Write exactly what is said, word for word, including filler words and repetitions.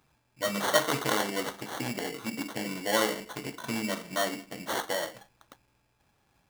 When the secretary was defeated, he became loyal to the Queen of Night instead.